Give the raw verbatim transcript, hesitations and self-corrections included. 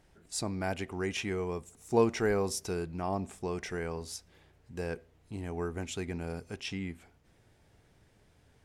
some magic ratio of flow trails to non-flow trails that, you know, we're eventually going to achieve.